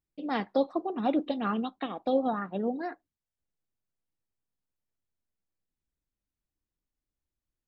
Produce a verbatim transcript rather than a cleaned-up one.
Nhưng mà tôi không có nói được cho nó nó cãi tôi hoài luôn á.